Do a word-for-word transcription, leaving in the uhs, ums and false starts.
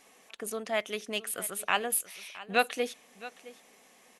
gesundheitlich nix. Es ist alles wirklich